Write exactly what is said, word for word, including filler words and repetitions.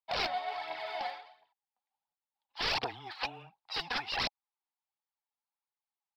本一封击退小